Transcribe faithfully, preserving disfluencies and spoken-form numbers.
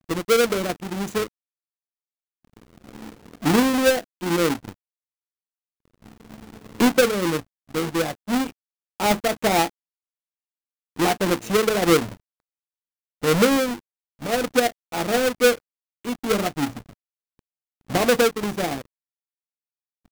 Como pueden ver, aquí dice línea y lente. Y tenemos desde aquí hasta acá la conexión de la bomba. Común, marcha, arranque y tierra física. Vamos a utilizar